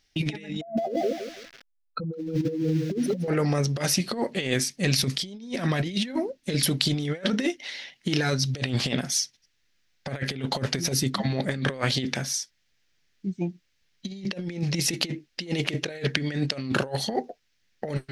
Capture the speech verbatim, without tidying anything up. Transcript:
Como, como lo más básico es el zucchini amarillo, el zucchini verde y las berenjenas, para que lo cortes así como en rodajitas. Sí, sí. Y también dice que tiene que traer pimentón rojo o